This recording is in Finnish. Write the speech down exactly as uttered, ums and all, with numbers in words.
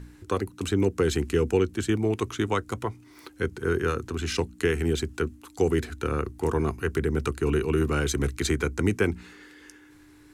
tai niin tämmöisiin nopeisiin geopoliittisiin muutoksiin vaikkapa, et, ja tämmöisiin shokkeihin. Ja sitten COVID, tämä koronaepidemia toki oli, oli hyvä esimerkki siitä, että miten